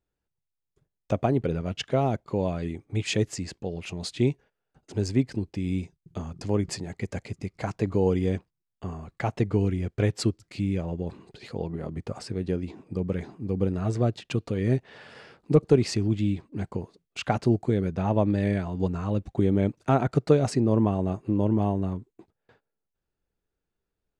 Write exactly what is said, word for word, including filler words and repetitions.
Tá pani predavačka, ako aj my všetci v spoločnosti, sme zvyknutí uh, tvoriť si nejaké také tie kategórie, uh, kategórie, predsudky, alebo psychológovia by to asi vedeli dobre, dobre nazvať, čo to je, do ktorých si ľudí ako škatulkujeme, dávame alebo nálepkujeme. A ako to je asi normálna, normálna